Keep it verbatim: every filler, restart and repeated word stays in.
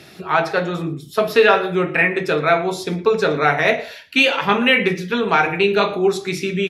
आज का जो सबसे ज्यादा जो ट्रेंड चल रहा है वो सिंपल चल रहा है कि हमने डिजिटल मार्केटिंग का कोर्स किसी भी